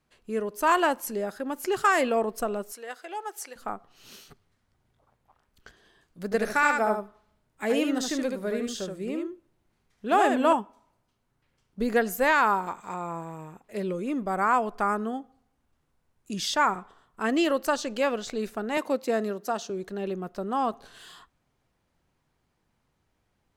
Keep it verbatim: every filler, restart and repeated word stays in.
היא רוצה להצליח, היא מצליחה, היא לא רוצה להצליח, היא לא מצליחה. ודרך אגב, האם נשים וגברים שווים? לא, הם לא. בגלל זה האלוהים ברא אותנו אישה. אני רוצה שגבר שלי יפנק אותי, אני רוצה שהוא יקנה לי מתנות.